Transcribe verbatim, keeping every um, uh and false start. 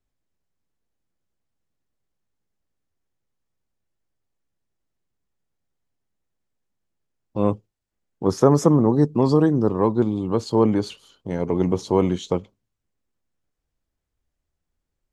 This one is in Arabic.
اه، بس انا مثلا من وجهة نظري ان الراجل بس هو اللي يصرف، يعني الراجل بس هو اللي يشتغل.